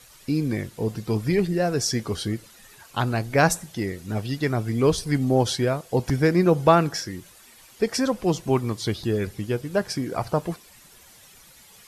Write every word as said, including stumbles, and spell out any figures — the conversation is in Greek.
είναι ότι το δύο χιλιάδες είκοσι αναγκάστηκε να βγει και να δηλώσει δημόσια ότι δεν είναι ο Banksy. Δεν ξέρω πώς μπορεί να τους έχει έρθει, γιατί εντάξει, αυτά που